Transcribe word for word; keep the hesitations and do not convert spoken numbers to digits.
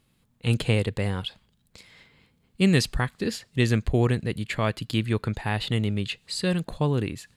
and cared about. In this practice, it is important that you try to give your compassionate image certain qualities